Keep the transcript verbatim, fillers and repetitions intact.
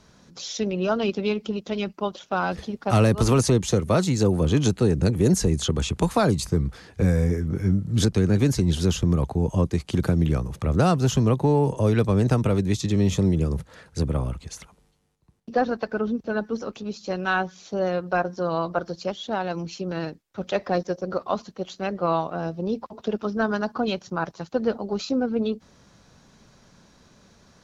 trzy miliony i to wielkie liczenie potrwa kilka... Ale pozwolę sobie przerwać i zauważyć, że to jednak więcej, trzeba się pochwalić tym, że to jednak więcej niż w zeszłym roku o tych kilka milionów, prawda? A w zeszłym roku, o ile pamiętam, prawie dwieście dziewięćdziesiąt milionów zebrała orkiestra. I każda taka różnica na plus oczywiście nas bardzo, bardzo cieszy, ale musimy poczekać do tego ostatecznego wyniku, który poznamy na koniec marca. Wtedy ogłosimy wynik.